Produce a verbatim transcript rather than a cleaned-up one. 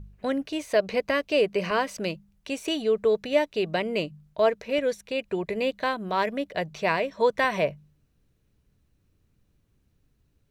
उनकी सभ्यता के इतिहास में, किसी यूटोपिया के बनने, और फिर उसके टूटने का मार्मिक अध्याय होता है।